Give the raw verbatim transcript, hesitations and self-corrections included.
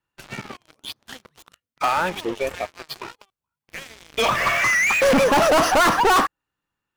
Ah, ich denke, er hat es.